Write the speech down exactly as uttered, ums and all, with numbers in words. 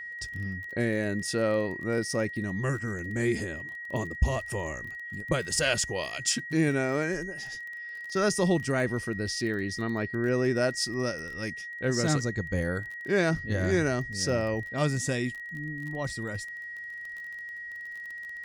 Mm. And so that's like, you know, murder and mayhem on the pot farm yep. by the Sasquatch, you know. And so that's the whole driver for this series. And I'm like, really? That's like, everybody sounds like, like a bear. Yeah. Yeah. You know, yeah. So I was going to say, watch the rest.